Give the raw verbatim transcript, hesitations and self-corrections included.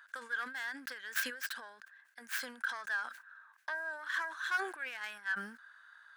The little man did as he was told, and soon called out, "Oh, how hungry I am!"